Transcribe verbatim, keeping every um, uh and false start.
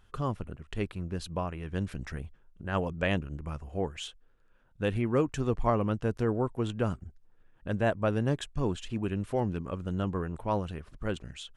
confident of taking this body of infantry, now abandoned by the horse, that he wrote to the Parliament that their work was done, and that by the next post he would inform them of the number and quality of the prisoners.